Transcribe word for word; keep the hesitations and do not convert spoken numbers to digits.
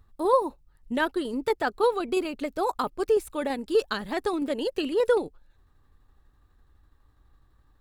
ఓ! నాకు ఇంత తక్కువ వడ్డీ రేట్లతో అప్పు తీసుకోడానికి అర్హత ఉందని తెలియదు.